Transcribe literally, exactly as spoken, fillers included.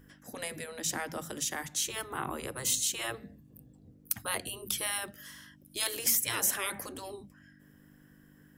خونه بیرون شهر داخل شهر چیه، معایبش چیه و اینکه یه لیستی از هر کدوم